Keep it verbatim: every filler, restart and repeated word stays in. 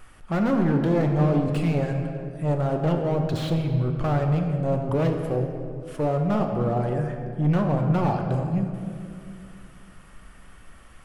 I know you're doing all you can, and I don't want to seem repining and ungrateful, for I'm not, Beriah. You know I'm not, don't you?